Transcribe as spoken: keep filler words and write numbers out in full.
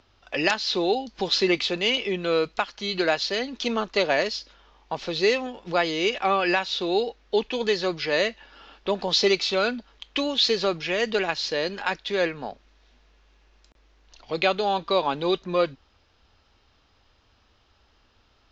lasso pour sélectionner une partie de la scène qui m'intéresse. En faisant, vous voyez, un lasso autour des objets. Donc on sélectionne tous ces objets de la scène actuellement. Regardons encore un autre mode